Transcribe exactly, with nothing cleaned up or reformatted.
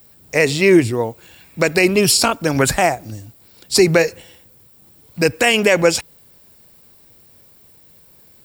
as usual, but they knew something was happening. See, but the thing that was